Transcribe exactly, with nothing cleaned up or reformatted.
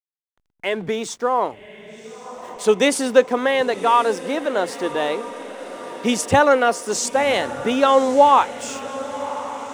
and be strong. So this is the command that God has given us today. He's telling us to stand, be on watch.